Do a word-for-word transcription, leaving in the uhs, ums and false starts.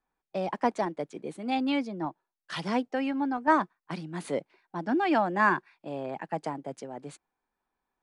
えー、赤ちゃんたちですね、乳児の課題というものがあります。まあ、どのような、えー、赤ちゃんたちはです